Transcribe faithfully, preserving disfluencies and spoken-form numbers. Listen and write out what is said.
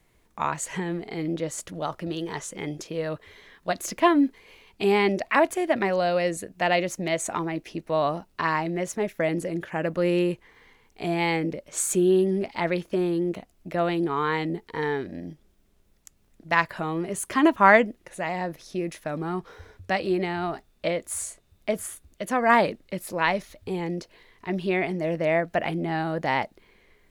awesome and just welcoming us into what's to come. And I would say that my low is that I just miss all my people. I miss my friends incredibly, and seeing everything going on um, back home is kind of hard because I have huge FOMO. But you know, it's it's it's all right. It's life, and I'm here and they're there. But I know that